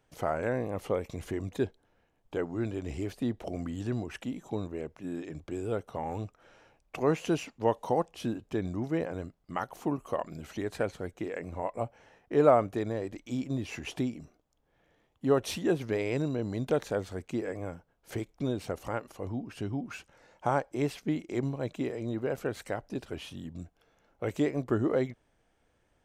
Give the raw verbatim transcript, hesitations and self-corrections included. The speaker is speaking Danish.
Fejringen af Frederik den femte, der uden den heftige promille måske kunne være blevet en bedre konge, drøstes, hvor kort tid den nuværende magtfuldkomne flertalsregering holder, eller om den er et egentligt system. I årtiers vane med mindretalsregeringer fægtede sig frem fra hus til hus, har S V M-regeringen i hvert fald skabt et regime. Regeringen behøver ikke